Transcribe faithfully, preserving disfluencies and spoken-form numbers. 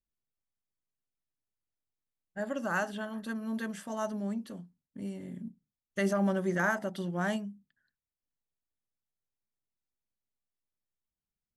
É verdade, já não temos, não temos falado muito. E tens alguma novidade? Está tudo bem?